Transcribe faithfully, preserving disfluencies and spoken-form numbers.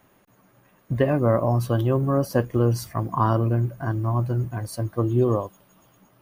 There were also numerous settlers from Ireland and northern and central Europe.